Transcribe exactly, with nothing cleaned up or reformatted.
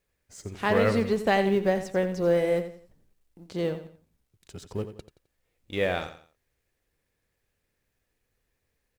Since How forever. Did you decide to be best friends with Jill? Just clicked. Yeah.